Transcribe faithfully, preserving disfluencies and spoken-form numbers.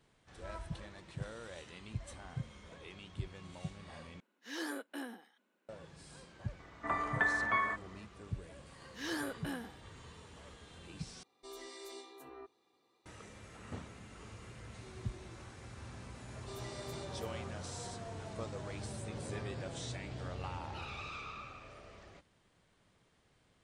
Death can occur at any time, at any given moment, at any place. Someone will meet the ring. Peace. Join us for the race exhibit of Shangri-La.